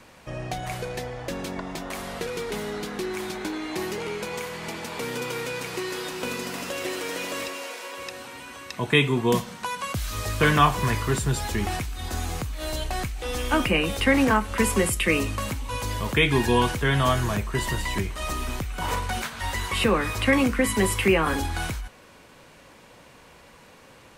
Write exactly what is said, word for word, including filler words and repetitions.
Okay, Google, turn off my Christmas tree. Okay, turning off Christmas tree. Okay, Google, turn on my Christmas tree. Sure, turning Christmas tree on.